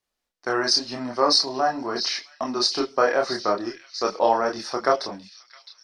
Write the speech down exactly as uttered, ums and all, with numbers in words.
There is a universal language understood by everybody, but already forgotten.